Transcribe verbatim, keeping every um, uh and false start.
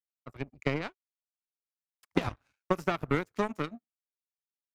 Staat er in IKEA. Ja, wat is daar gebeurd? Klanten